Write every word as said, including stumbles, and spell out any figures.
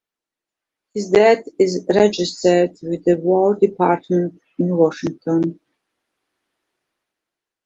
His death is registered with the War Department in Washington.